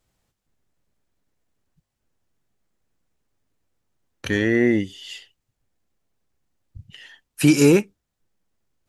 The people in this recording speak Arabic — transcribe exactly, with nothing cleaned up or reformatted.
اوكي. في ايه؟